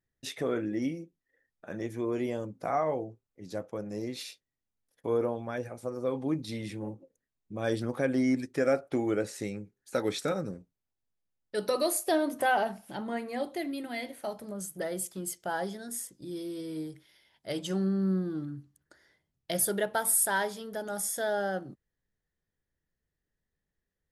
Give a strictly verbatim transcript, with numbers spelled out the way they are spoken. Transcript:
Os que eu li a nível oriental e japonês foram mais relacionados ao budismo, mas nunca li literatura, assim. Você tá gostando? Eu tô gostando, tá? Amanhã eu termino ele, faltam umas dez, quinze páginas e é de um é sobre a passagem da nossa